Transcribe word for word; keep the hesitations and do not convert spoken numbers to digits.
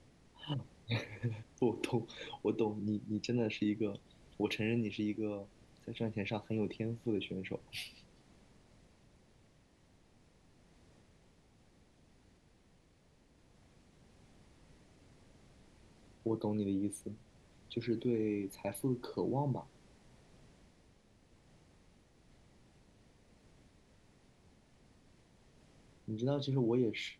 我懂，我懂你，你真的是一个，我承认你是一个在赚钱上很有天赋的选手。我懂你的意思，就是对财富的渴望吧。你知道，其实我也是，